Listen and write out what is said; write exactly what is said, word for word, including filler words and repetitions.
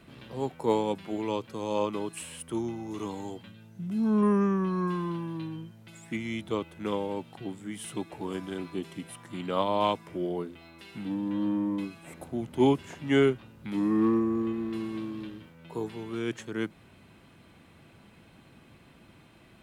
Oko bulata noc stúrom, výdatná ako vysokoenergetický nápoj. Skutočne? Kovové črepy.